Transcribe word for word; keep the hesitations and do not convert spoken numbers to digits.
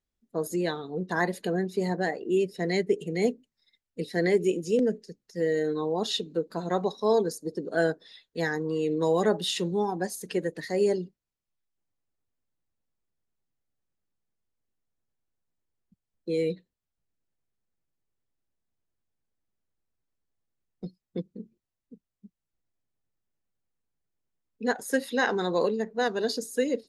فظيعة. وانت عارف كمان فيها بقى ايه فنادق هناك. الفنادق دي ما بتتنورش بكهرباء خالص، بتبقى يعني منورة بالشموع بس كده، تخيل. ايه. لا صيف لا، ما انا بقول لك بقى بلاش الصيف.